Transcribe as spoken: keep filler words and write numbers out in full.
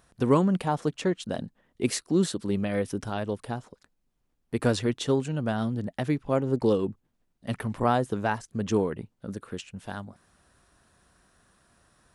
The Roman Catholic Church, then, exclusively merits the title of Catholic, because her children abound in every part of the globe and comprise the vast majority of the Christian family.